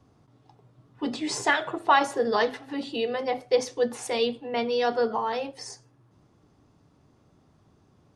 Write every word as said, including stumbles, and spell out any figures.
Would you sacrifice the life of a human if this would save many other lives?